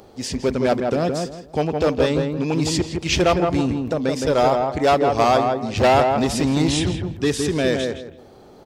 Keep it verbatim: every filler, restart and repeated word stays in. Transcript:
de cinquenta mil habitantes, como também no município de Quixeramobim, também será criado o raio já nesse início desse semestre.